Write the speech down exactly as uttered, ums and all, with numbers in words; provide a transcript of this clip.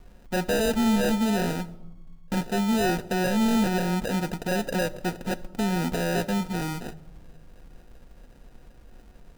The burden of the land, and for years the lonely land under the great earth was kept clean, bare and cold.